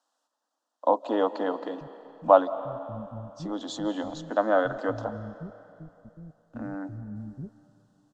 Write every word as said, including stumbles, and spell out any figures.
Ok, ok, ok. Vale. Sigo yo, sigo yo. Espérame a ver qué otra. Mm.